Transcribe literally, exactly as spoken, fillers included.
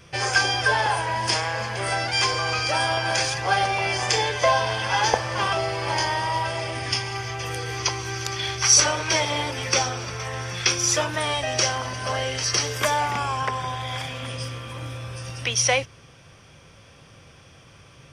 So many don't waste a life. Be safe.